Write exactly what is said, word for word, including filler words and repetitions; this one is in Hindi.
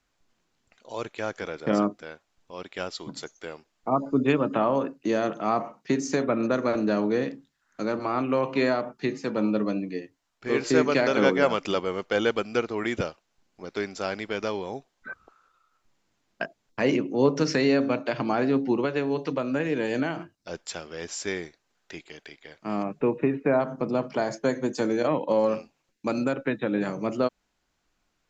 और क्या करा जा क्या? सकता है? और क्या सोच सकते हैं हम? आप मुझे बताओ यार, आप फिर से बंदर बन जाओगे। अगर मान लो कि आप फिर से बंदर बन गए, तो फिर से फिर क्या बंदर का करोगे क्या आप? मतलब है? मैं पहले बंदर थोड़ी था। मैं तो इंसान ही पैदा हुआ हूँ। भाई वो तो सही है, बट हमारे जो पूर्वज है वो तो बंदर ही रहे ना। अच्छा, वैसे। ठीक है, ठीक है। हाँ, तो फिर से आप मतलब फ्लैशबैक पे चले जाओ और हम्म। बंदर पे चले जाओ, मतलब